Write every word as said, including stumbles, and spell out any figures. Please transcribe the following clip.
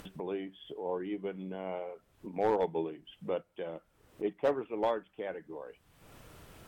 beliefs or even uh, moral beliefs, but uh, it covers a large category.